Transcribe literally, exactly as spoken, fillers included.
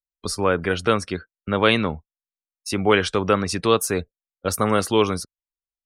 посылает гражданских на войну. Тем более, что в данной ситуации основная сложность